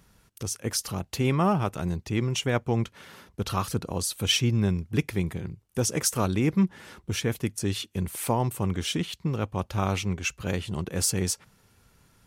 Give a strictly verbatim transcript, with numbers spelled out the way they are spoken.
Das Extra-Thema hat einen Themenschwerpunkt, betrachtet aus verschiedenen Blickwinkeln. Das Extra-Leben beschäftigt sich in Form von Geschichten, Reportagen, Gesprächen und Essays